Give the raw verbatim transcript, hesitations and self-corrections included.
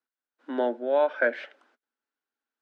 مواهر